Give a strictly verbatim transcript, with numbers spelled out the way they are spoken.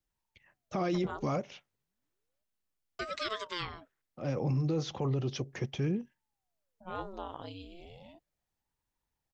Tayyip Tamam. var. E, onun da skorları çok kötü. Vallahi.